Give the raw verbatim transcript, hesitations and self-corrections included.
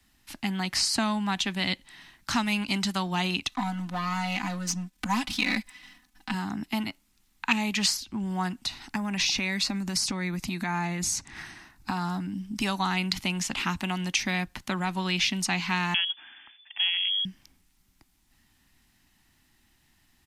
and like so much of it coming into the light on why I was brought here. Um, and I just want, I want to share some of the story with you guys, um, the aligned things that happened on the trip, the revelations I had.